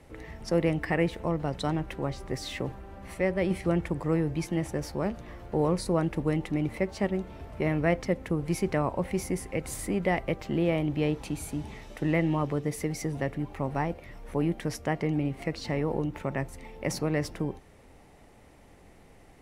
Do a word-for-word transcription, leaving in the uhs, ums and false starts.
So I encourage all Botswana to watch this show. Further, if you want to grow your business as well, or also want to go into manufacturing, you are invited to visit our offices at SEDA, at Leah and B I T C to learn more about the services that we provide for you to start and manufacture your own products, as well as to